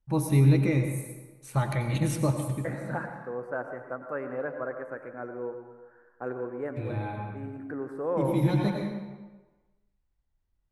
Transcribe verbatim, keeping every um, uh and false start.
Posible que saquen eso así. Exacto, o sea, si es tanto dinero es para que saquen algo, algo bien, pues. Claro. Y Incluso, fíjate que,